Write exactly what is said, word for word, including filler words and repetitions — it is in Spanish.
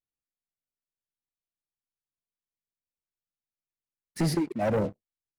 Sí, sí, claro.